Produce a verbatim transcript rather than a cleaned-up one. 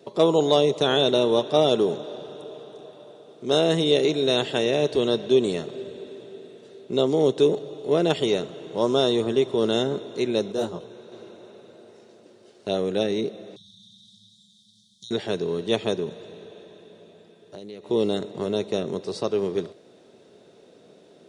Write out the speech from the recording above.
وقول الله تعالى: وقالوا ما هي إلا حياتنا الدنيا نموت ونحيا وما يهلكنا إلا الدهر. هؤلاء الحدوا وجحدوا أن يكون هناك متصرف بالكون